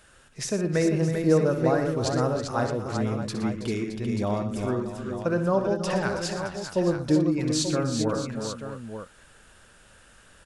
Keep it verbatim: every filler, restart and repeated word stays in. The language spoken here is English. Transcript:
He said it made him feel that life was not an idle dream to be gaped and yawned through, but a noble task, full of duty and stern work.